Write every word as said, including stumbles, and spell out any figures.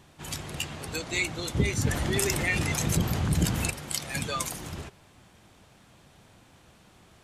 The day, those days have really ended. And um,